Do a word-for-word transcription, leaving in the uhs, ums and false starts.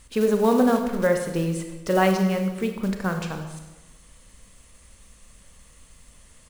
She was a woman of perversities, delighting in frequent contrast.